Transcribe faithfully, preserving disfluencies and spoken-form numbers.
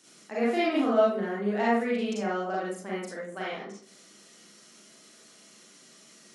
Agafem Mikhailovna knew every detail of Levin's plans for his land.